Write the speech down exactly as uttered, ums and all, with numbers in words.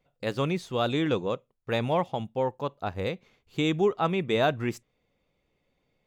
এজনী ছোৱালীৰ লগত প্ৰেমৰ সম্পৰ্কত আহে সেইবোৰ আমি বেয়া দৃ